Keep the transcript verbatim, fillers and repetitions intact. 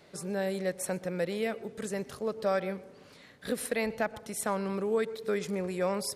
Na Ilha de Santa Maria, o presente relatório, referente à petição número oito barra dois mil e onze,